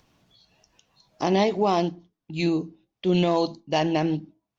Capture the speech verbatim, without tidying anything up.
And I want you to know that I'm